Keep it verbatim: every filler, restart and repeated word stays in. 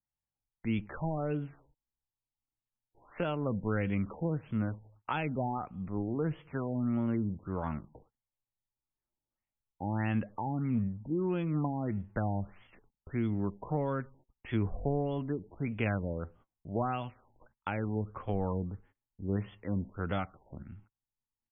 because celebrating Christmas, I got blisteringly drunk. And I'm doing my best to record, to hold it together whilst I record this introduction.